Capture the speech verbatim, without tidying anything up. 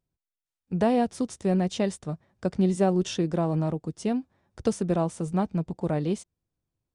Да и отсутствие начальства как нельзя лучше играло на руку тем, кто собирался знатно покуролесить.